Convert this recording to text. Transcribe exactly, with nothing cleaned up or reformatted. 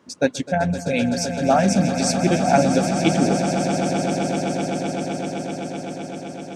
that Japan claims lies on the disputed island of Ituo.